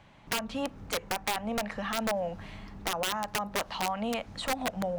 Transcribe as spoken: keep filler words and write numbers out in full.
ตอนที่เจ็บแป๊บๆนี่มันคือห้าโมงแต่ว่าตอนปวดท้องนี่ช่วงหกโมง